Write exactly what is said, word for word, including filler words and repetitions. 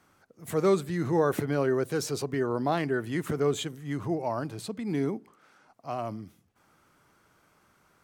For those of you who are familiar with this, this will be a reminder of you. For those of you who aren't, this will be new. Um,